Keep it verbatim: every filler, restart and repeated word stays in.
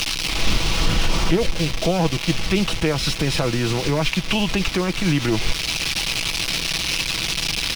Eu concordo que tem que ter assistencialismo. Eu acho que tudo tem que ter um equilíbrio.